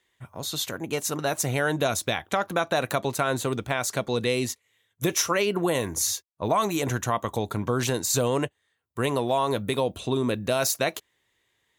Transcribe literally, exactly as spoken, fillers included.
Also starting to get some of that Saharan dust back. Talked about that a couple of times over the past couple of days. The trade winds along the intertropical convergence zone bring along a big old plume of dust. That